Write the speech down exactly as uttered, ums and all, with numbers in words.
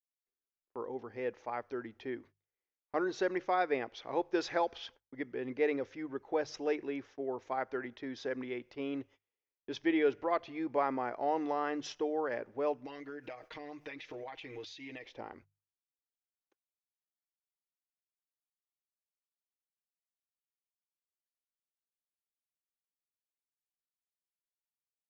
for overhead five thirty-two. one hundred seventy-five amps. I hope this helps. We've been getting a few requests lately for five thirty-two seventy eighteen. This video is brought to you by my online store at weldmonger dot com. Thanks for watching. We'll see you next time.